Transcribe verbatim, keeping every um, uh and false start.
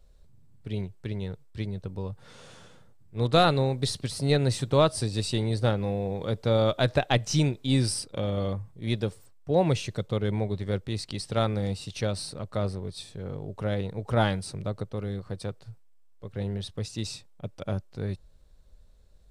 При, приня, принято было. Ну да, ну беспрецедентная ситуация здесь, я не знаю, ну это, это один из э, видов помощи, которые могут европейские страны сейчас оказывать э, укра... украинцам, да, которые хотят, по крайней мере, спастись от, от